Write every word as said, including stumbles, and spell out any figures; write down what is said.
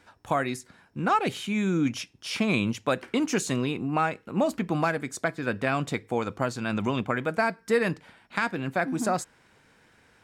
parties. Not a huge change, but interestingly, my, most people might have expected a downtick for the president and the ruling party, but that didn't happen. In fact, mm-hmm. we saw